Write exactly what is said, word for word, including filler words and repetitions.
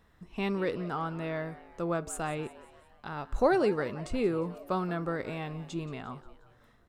handwritten on there, the website, uh, poorly written too, phone number and Gmail.